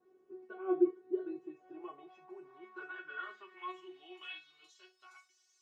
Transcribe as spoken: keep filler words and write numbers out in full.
E além de ser extremamente bonita, né, velho? Olha só como azulou mais o meu setup.